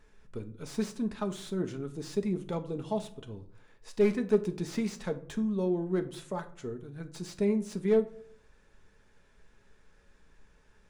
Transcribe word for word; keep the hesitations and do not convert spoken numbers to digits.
But Assistant House Surgeon of the City of Dublin Hospital stated that the deceased had two lower ribs fractured and had sustained severe